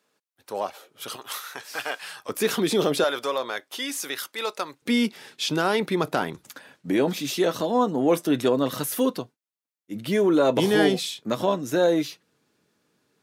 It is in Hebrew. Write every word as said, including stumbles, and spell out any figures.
מטורף. הוציא חמישים וחמישה אלף דולר מהכיס, והכפיל אותם פי שניים, פי מאתיים. ביום שישי האחרון, וול סטריט ג'ורנל חשפו אותו. הגיעו לבחור. הנה האיש. נכון, זה האיש.